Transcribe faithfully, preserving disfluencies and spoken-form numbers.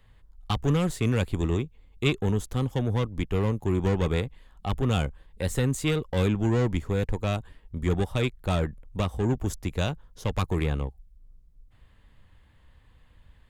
আপোনাৰ চিন ৰাখিবলৈ এই অনুষ্ঠানসমূহত বিতৰণ কৰিবৰ বাবে আপোনাৰ এচেঞ্চিয়েল অইলবোৰৰ বিষয়ে থকা ব্যৱসায়িক কাৰ্ড বা সৰু পুস্তিকা ছপা কৰি আনক।